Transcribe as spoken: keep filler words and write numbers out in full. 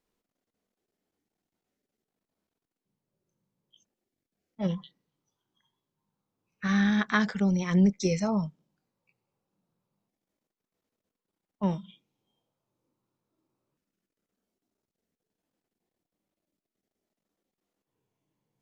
어. 아, 아, 그러네. 안 느끼해서. 어.